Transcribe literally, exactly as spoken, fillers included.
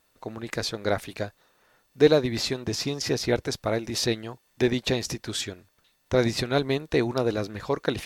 comunicación gráfica de la División de Ciencias y Artes para el Diseño de dicha institución, tradicionalmente una de las mejor calificadas